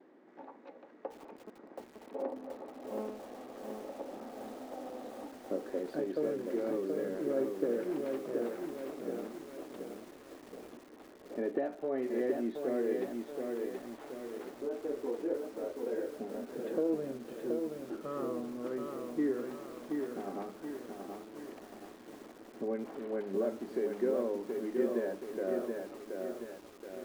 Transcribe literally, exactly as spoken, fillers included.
Okay, so you said go there. Right there, right there. Yeah. And at that point, Ed, you started, you started, you started. That's a little different right there. I told him to come right here, here, uh-huh, uh-huh. When when Lucky said go, we did that. Uh, did that. Uh,